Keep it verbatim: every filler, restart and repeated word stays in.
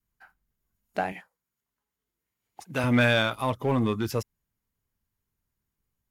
där. Det här med alkoholen då, du sa